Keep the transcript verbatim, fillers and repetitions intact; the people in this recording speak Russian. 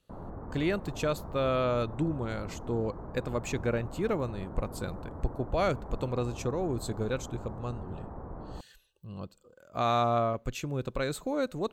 Клиенты, часто думая, что это вообще гарантированные проценты, покупают, потом разочаровываются и говорят, что их обманули. Вот. А почему это происходит? Вот